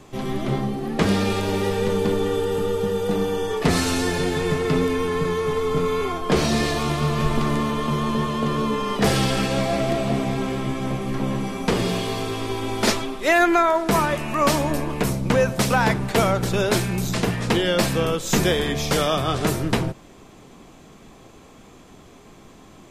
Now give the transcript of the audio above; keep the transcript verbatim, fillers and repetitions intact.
In a white room with black curtains near the station,